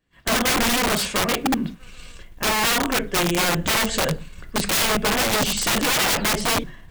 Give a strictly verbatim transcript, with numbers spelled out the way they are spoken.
And my mother was frightened. And Margaret, the uh, daughter, was going by and she said, "Look at Lizzie."